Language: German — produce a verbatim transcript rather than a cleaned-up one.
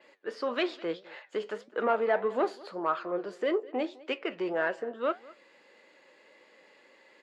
Ist so wichtig, sich das immer wieder bewusst zu machen. Und es sind nicht dicke Dinger, es sind wirklich